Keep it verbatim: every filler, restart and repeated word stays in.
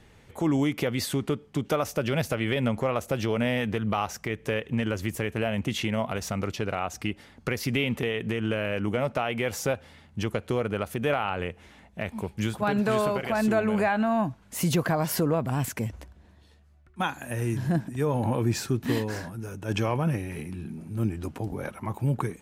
colui che ha vissuto tutta la stagione, sta vivendo ancora la stagione del basket nella Svizzera italiana in Ticino, Alessandro Cedraschi, presidente del Lugano Tigers, giocatore della Federale. Ecco, giusto, quando, giusto per quando a Lugano si giocava solo a basket. Ma eh, io ho vissuto da, da giovane il, non il dopoguerra, ma comunque